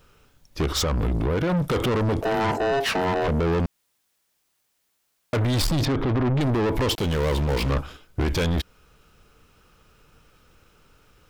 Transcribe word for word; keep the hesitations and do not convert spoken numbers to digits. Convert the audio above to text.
тех самых дворян, которым это было. Объяснить это другим было просто невозможно, ведь они